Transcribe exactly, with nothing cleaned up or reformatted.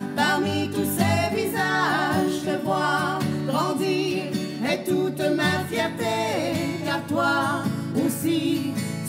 Parmi tous ces visages, te voir grandir est toute ma fierté, car toi aussi